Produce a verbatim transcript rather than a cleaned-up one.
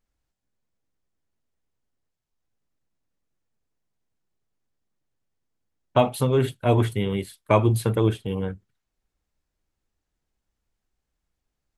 Cabo de São Agos- Agostinho, isso. Cabo de Santo Agostinho, né?